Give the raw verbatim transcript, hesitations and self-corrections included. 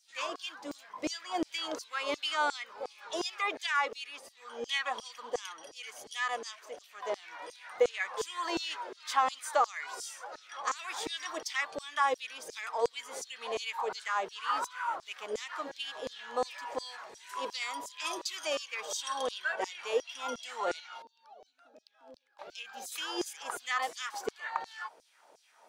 They can do a billion things way and beyond, and their diabetes will never hold them down. It is not an obstacle for them. They are truly shining stars. Our children with type one diabetes are always discriminated for their diabetes. They cannot compete in multiple events, and today they're showing that they can do it. A disease is not an obstacle.